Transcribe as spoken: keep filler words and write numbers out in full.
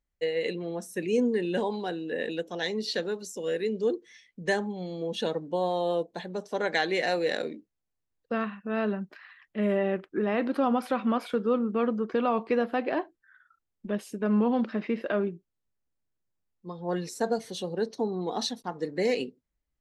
الممثلين اللي هم اللي طالعين الشباب الصغيرين دول دم شربات، بحب اتفرج عليه قوي قوي. صح فعلا. آه العيال بتوع مسرح مصر دول برضو طلعوا كده فجأة، بس دمهم خفيف قوي. ما هو السبب في شهرتهم أشرف عبد الباقي.